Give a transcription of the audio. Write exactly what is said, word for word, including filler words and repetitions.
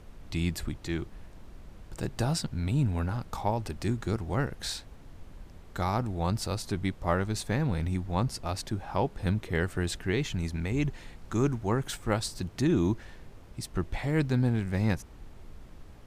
deeds we do. But that doesn't mean we're not called to do good works. God wants us to be part of his family, and he wants us to help him care for his creation. He's made good works for us to do. He's prepared them in advance.